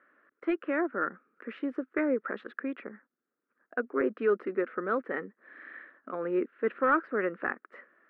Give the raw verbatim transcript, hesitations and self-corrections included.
Take care of her, for she is a very precious creature. A great deal too good for Milton. Only fit for Oxford, in fact.